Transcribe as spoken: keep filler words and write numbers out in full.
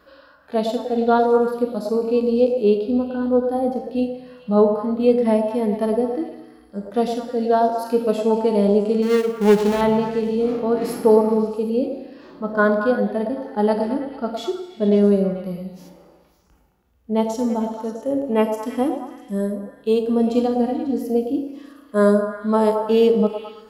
कृषक परिवार और उसके पशुओं के लिए एक ही मकान होता है, जबकि बहुखंडीय गृह के अंतर्गत कृषक परिवार उसके पशुओं के रहने के लिए, भोजनालय के लिए और स्टोर रूम के लिए मकान के अंतर्गत अलग अलग कक्ष बने हुए होते हैं। नेक्स्ट हम बात करते हैं, नेक्स्ट है एक मंजिला घर, जिसमें कि